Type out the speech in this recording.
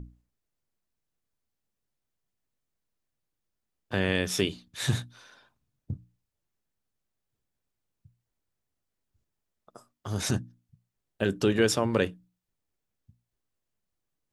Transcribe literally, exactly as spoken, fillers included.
Eh, sí. El tuyo es hombre.